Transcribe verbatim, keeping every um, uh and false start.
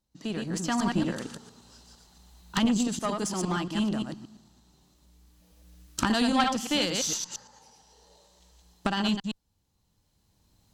Peter, he was telling Peter, I need you to focus on my kingdom. I know you like to fish, but I need you